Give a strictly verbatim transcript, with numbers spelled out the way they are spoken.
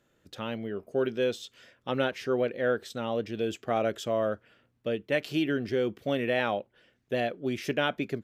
the time we recorded this. I'm not sure what Eric's knowledge of those products are, but Deck Heater and Joe pointed out that we should not be comparing